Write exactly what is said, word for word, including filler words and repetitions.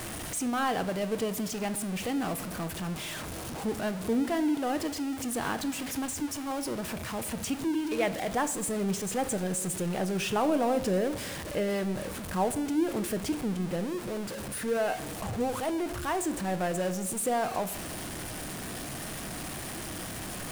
maximal, aber der wird jetzt nicht die ganzen Bestände aufgekauft haben. Bunkern die Leute die, diese Atemschutzmasken zu Hause oder verkaufen, verticken die die? Ja, das ist nämlich das Letztere, ist das Ding. Also schlaue Leute ähm, kaufen die und verticken die dann und für horrende Preise teilweise. Also es ist ja auf